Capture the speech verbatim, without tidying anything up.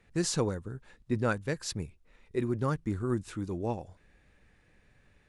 This, however, did not vex me. It would not be heard through the wall.